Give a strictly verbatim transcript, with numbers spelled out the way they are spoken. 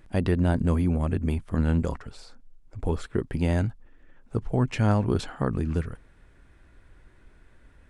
I did not know he wanted me for an adulteress. The postscript began, "The poor child was hardly literate."